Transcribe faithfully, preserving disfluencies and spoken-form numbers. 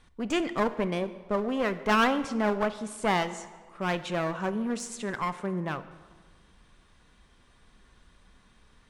"We didn't open it, but we are dying to know what he says," cried Jo, hugging her sister and offering the note.